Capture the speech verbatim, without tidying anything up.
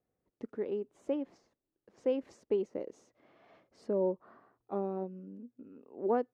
to create safe safe spaces. So um what